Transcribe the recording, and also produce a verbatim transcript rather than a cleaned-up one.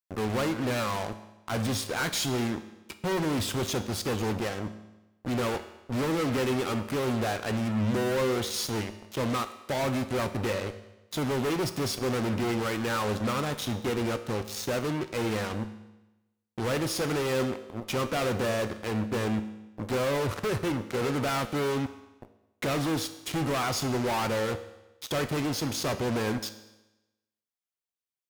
But right now, I've just actually totally switched up the schedule again. You know, the older I'm getting, I'm feeling that I need more sleep, so I'm not foggy throughout the day. So the latest discipline I've been doing right now is not actually getting up till seven a.m., right at seven a.m., jump out of bed, and then go, go to the bathroom, guzzle two glasses of water, start taking some supplements,